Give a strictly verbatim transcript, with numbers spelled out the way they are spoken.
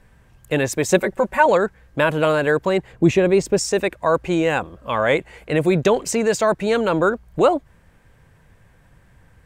In a specific propeller mounted on that airplane, we should have a specific R P M, all right? And if we don't see this R P M number, well,